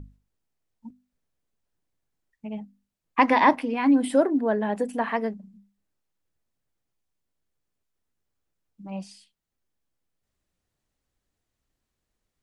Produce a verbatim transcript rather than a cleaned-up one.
حاجة حاجة أكل يعني وشرب، ولا هتطلع حاجة؟ ماشي.